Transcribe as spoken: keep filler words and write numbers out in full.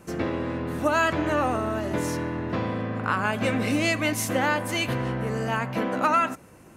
What noise? I am hearing static. You're like an art.